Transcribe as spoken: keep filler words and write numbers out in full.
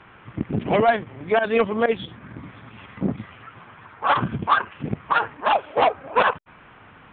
All right, we got the information.